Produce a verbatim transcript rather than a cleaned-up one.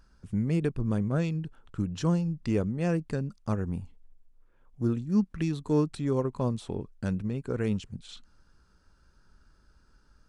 I've made up my mind to join the American Army. Will you please go to your consul and make arrangements?